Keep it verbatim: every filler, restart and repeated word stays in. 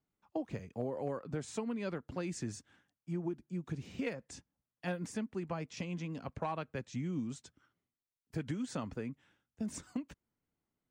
Okay, or or there's so many other places you would you could hit, and simply by changing a product that's used to do something, then something